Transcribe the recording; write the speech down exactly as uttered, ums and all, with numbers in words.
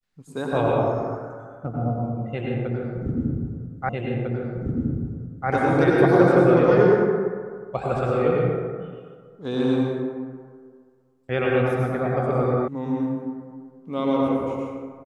السياحة. آه، حلو الفكرة. حلو الفكرة. عارف طب انت ليك في فكرة حاجات زي كده فضائية؟ طيب؟ واحدة فضائية. ايه؟ هي لو اسمها كده واحدة فضائية. مم. لا، ما اعرفوش.